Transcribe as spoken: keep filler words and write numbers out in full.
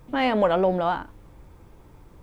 ไม่หมดอารมณ์แล้วอะ